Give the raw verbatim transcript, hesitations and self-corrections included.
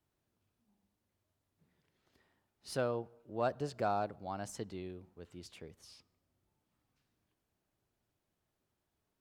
So, what does God want us to do with these truths?